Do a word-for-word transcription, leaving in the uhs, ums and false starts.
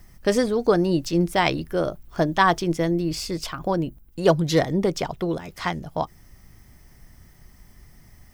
可是如果你已经在一个很大竞争力市场，或你用人的角度来看的话，